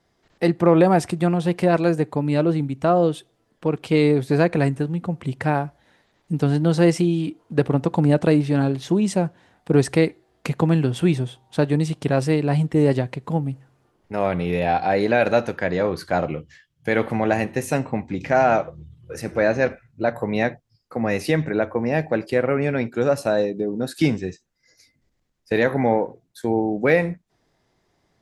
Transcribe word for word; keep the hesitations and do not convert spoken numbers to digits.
El problema es que yo no sé qué darles de comida a los invitados, porque usted sabe que la gente es muy complicada. Entonces no sé si de pronto comida tradicional suiza, pero es que, ¿qué comen los suizos? O sea, yo ni siquiera sé la gente de allá qué come. No, ni idea. Ahí la verdad tocaría buscarlo. Pero como la gente es tan complicada, se puede hacer la comida como de siempre, la comida de cualquier reunión o incluso hasta de, de unos quince. Sería como su buen